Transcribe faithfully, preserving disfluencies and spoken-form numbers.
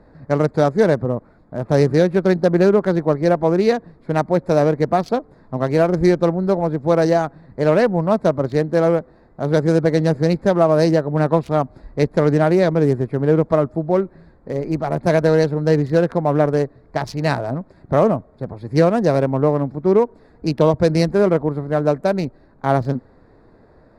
el resto de acciones, pero hasta dieciocho o treinta mil euros casi cualquiera podría, es una apuesta de a ver qué pasa, aunque aquí la ha recibido todo el mundo como si fuera ya el Oremus, ¿no? Hasta el presidente de la Asociación de Pequeños Accionistas hablaba de ella como una cosa extraordinaria. Hombre, dieciocho mil euros para el fútbol eh, y para esta categoría de segunda división es como hablar de casi nada, ¿no? Pero bueno, se posicionan, ya veremos luego en un futuro, y todos pendientes del recurso final de Altani a la